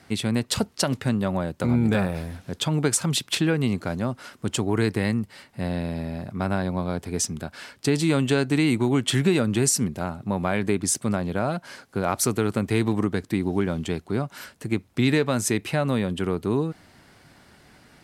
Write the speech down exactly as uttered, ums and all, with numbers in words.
애니메이션의 첫 장편 영화였다고 합니다. 네. 천구백삼십칠 년이니까요. 무척 오래된 에, 만화 영화가 되겠습니다. 재즈 연주자들이 이 곡을 즐겨 연주했습니다. 뭐 마일 데이비스뿐 아니라 그 앞서 들었던 데이브 브루백도 이 곡을 연주했고요. 특히 빌 에반스의 피아노 연주로도